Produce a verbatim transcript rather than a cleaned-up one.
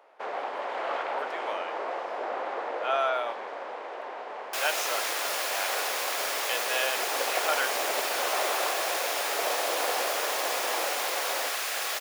Or do I? Um, that sucks. And then the cutter.